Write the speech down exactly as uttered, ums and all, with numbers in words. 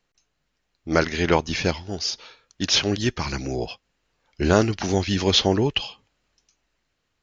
Malgré leurs différences, ils sont liés par l'amour, l'un ne pouvant vivre sans l'autre.